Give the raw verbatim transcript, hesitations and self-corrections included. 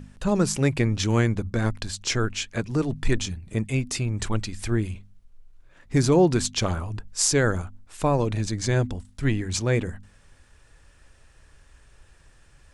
Thomas Lincoln joined the Baptist Church at Little Pigeon in eighteen twenty-three. His oldest child, Sarah, followed his example three years later.